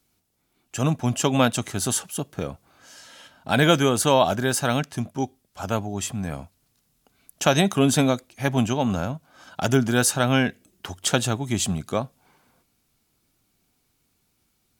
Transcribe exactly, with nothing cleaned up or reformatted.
저는 본척만척해서 섭섭해요. 아내가 되어서 아들의 사랑을 듬뿍 받아보고 싶네요. 차디는 그런 생각 해본 적 없나요? 아들들의 사랑을 독차지하고 계십니까?